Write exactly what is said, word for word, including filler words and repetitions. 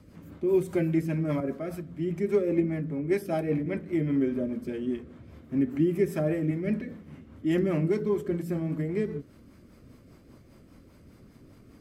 तो उस कंडीशन में हमारे पास बी के जो एलिमेंट होंगे सारे एलिमेंट ए में मिल जाने चाहिए, यानी बी के सारे एलिमेंट ए में होंगे तो उस कंडीशन में हम कहेंगे